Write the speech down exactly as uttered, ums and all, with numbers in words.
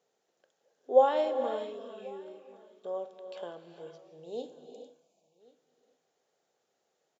Why might you not come with me?